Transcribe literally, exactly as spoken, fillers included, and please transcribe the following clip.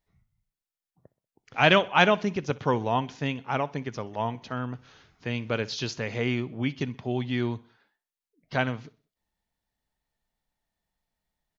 I don't I don't think it's a prolonged thing. I don't think it's a long-term thing, but it's just a, hey, we can pull you kind of